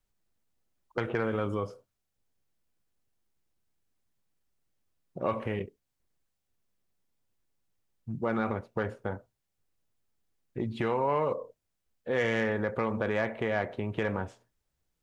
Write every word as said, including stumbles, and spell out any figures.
Cualquiera de las dos. Ok, buena respuesta. Yo eh, le preguntaría que a quién quiere más.